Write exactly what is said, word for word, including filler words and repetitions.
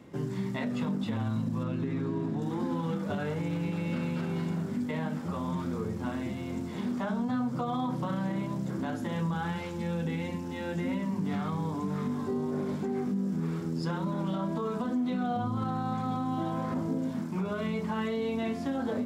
Em trong tràng và liều bút ấy, em có đổi thay. Tháng năm có phải ta sẽ mãi nhớ đến nhớ đến nhau, rằng lòng tôi vẫn nhớ người thầy ngày xưa dạy